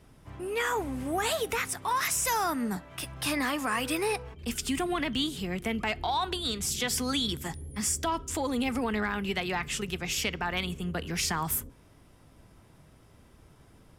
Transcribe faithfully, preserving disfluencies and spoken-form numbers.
No way! That's awesome! C- can I ride in it? If you don't want to be here, then by all means, just leave. And stop fooling everyone around you that you actually give a shit about anything but yourself.